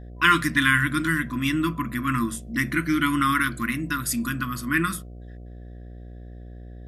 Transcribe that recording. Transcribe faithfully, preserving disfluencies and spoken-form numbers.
Bueno, que te la recontra recomiendo porque, bueno, de, creo que dura una hora cuarenta o cincuenta más o menos.